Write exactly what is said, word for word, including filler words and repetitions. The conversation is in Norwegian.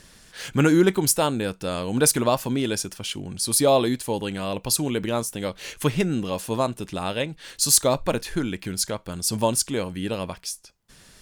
Men når ulike omstendigheter, om det skulle være familiesituasjon, sosiale utfordringer eller personlige begrensninger, forhindrer forventet læring, så skaper det et hull i kunnskapen som vanskeliggjør videre vekst.